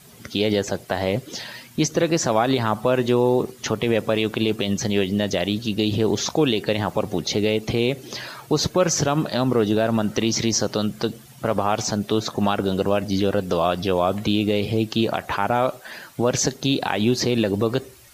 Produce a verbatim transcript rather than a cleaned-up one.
किया जा सकता है। इस तरह के सवाल यहाँ पर जो छोटे व्यापारियों के लिए पेंशन योजना जारी की गई है उसको लेकर यहाँ पर पूछे गए थे। उस पर श्रम एवं रोजगार मंत्री श्री स्वतंत्र प्रभार संतोष कुमार गंगवार जी द्वारा जवाब दिए गए हैं कि अठारह वर्ष की आयु से लगभग